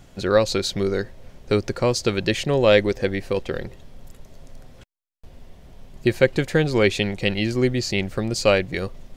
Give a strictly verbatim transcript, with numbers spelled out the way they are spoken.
are also smoother, though at the cost of additional lag with heavy filtering. The effect of translation can easily be seen from the side view.